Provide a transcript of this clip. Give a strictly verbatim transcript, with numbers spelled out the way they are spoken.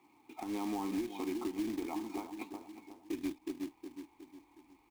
dernièrement a lieu sur les collines de l'Arsac et de